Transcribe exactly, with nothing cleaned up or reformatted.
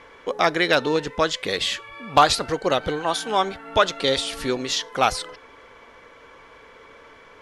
agregador de podcast. Basta procurar pelo nosso nome, Podcast Filmes Clássicos.